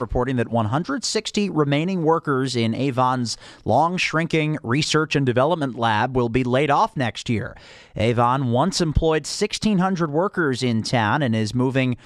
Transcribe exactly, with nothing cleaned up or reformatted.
reporting that one hundred sixty remaining workers in Avon's long-shrinking research and development lab will be laid off next year. Avon once employed sixteen hundred workers in town and is moving